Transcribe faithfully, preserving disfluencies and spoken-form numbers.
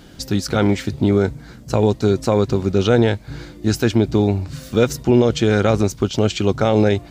Stoiskami uświetniły całe to, całe to wydarzenie. Jesteśmy tu we wspólnocie, razem w społeczności lokalnej.